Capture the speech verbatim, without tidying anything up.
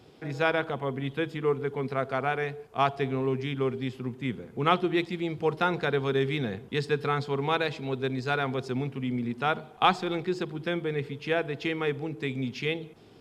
realizarea capabilităților de contracarare a tehnologiilor disruptive. Un alt obiectiv important care vă revine este transformarea și modernizarea învățământului militar, astfel încât să putem beneficia de cei mai buni tehnicieni